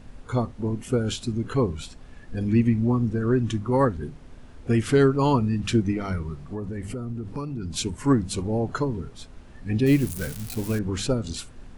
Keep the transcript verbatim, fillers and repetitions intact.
cock boat fast to the coast, and leaving one therein to guard it, they fared on into the island, where they found abundance of fruits of all colours, and ate of them till they were satisfied.